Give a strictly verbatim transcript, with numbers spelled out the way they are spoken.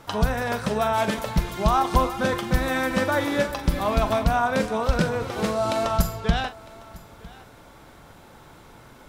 واخواني واخفك من يبين او حمامك واخواني